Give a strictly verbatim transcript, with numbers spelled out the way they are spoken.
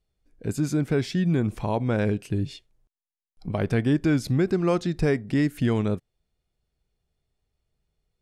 Es ist in verschiedenen Farben erhältlich. Weiter geht es mit dem Logitech G vierhundert.